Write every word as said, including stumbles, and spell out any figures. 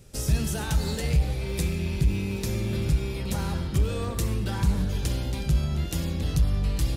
Since I laid my burden down,